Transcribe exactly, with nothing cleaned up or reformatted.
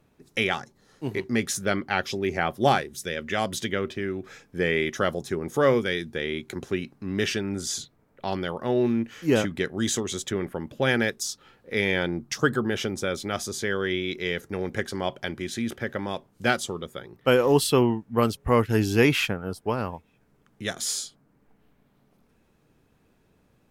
A I. Mm-hmm. It makes them actually have lives. They have jobs to go to. They travel to and fro. They they complete missions on their own yeah. to get resources to and from planets and trigger missions as necessary. If no one picks them up, N P Cs pick them up, that sort of thing. But it also runs prioritization as well. Yes.